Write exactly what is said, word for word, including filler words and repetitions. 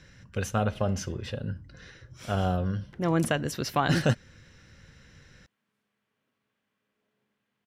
but it's not a fun solution. Um, no one said this was fun.